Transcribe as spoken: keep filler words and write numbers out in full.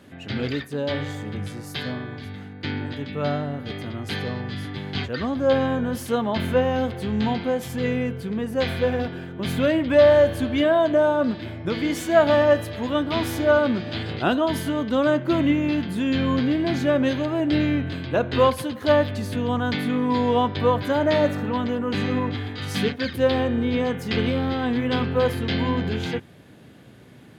Je me détache de l'existence, mon départ est un instance. J'abandonne sans m'en faire tout mon passé, tous mes affaires. Qu'on soit une bête ou bien un homme, nos vies s'arrêtent pour un grand somme. Un grand saut dans l'inconnu, du où nul n'est jamais revenu. La porte secrète qui s'ouvre en un tour emporte un être loin de nos jours. Qui sait peut-être, n'y a-t-il rien, une impasse au bout de chaque